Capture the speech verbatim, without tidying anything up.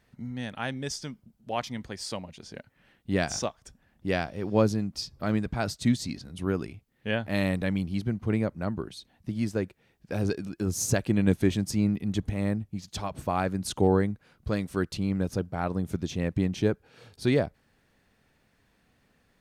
Man, I missed him watching him play so much this year. Yeah. It sucked. Yeah, it wasn't, I mean, the past two seasons, really. Yeah. And, I mean, he's been putting up numbers. I think he's, like, has a, a second in efficiency in, in Japan. He's top five in scoring, playing for a team that's, like, battling for the championship. So, yeah.